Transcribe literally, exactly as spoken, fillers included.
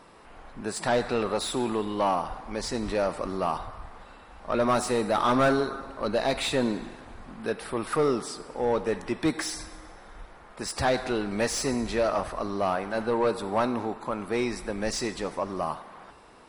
This title, Rasulullah, Messenger of Allah. Ulama say the amal or the action that fulfills or that depicts this title, Messenger of Allah. In other words, one who conveys the message of Allah.